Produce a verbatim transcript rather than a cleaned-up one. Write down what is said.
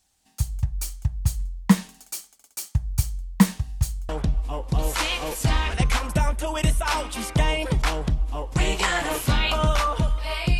Oh, oh, oh, oh. When it comes down to it, it's all just game. Oh, oh, oh. We gotta fight. Oh.